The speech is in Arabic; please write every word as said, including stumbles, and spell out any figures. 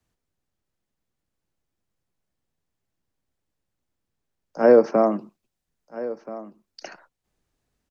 ايوه فعلا. ايوه فعلا.